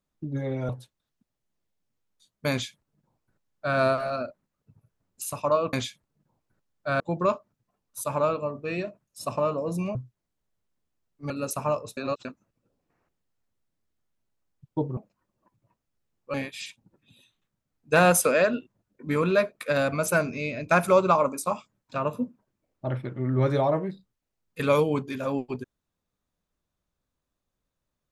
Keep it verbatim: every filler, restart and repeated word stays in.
دي- ماشي. آه الصحراء ماشي. آه كبرى، الصحراء الغربية، الصحراء العظمى، ولا صحراء أستراليا؟ كبرى. ماشي. ده سؤال بيقول لك آه مثلا ايه، انت عارف العود العربي صح؟ تعرفه؟ عارف الوادي العربي؟ العود العود